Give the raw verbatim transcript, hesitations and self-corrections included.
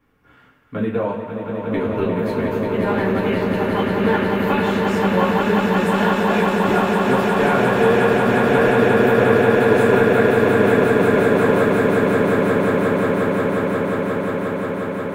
Men idag, vi har huvudexperiment. Idag är man det som har fått men först så har man